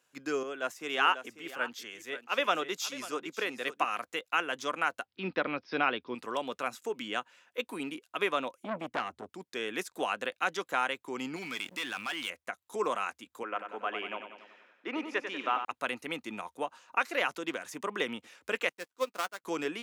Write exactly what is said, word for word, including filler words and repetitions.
due, la Serie A e B francese, avevano deciso di prendere parte alla giornata internazionale contro l'omotransfobia e quindi avevano invitato tutte le squadre a giocare con i numeri della maglietta colorati con l'arcobaleno. L'iniziativa, apparentemente innocua, ha creato diversi problemi perché si è scontrata con